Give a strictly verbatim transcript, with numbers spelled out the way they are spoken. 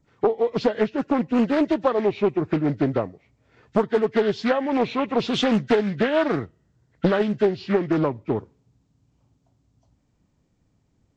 O, o sea, esto es contundente para nosotros que lo entendamos. Porque lo que deseamos nosotros es entender la intención del autor.